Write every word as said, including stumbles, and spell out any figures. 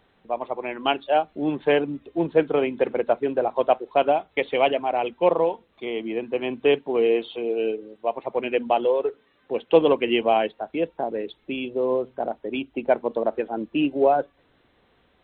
vamos a poner en marcha un, cent- un centro de interpretación de la Jota Pujada que se va a llamar Alcorro, que evidentemente pues eh, vamos a poner en valor pues todo lo que lleva esta fiesta, vestidos, características, fotografías antiguas,